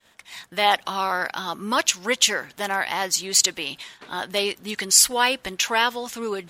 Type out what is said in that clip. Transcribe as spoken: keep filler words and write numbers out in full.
that are uh, much richer than our ads used to be. Uh, they you can swipe and travel through a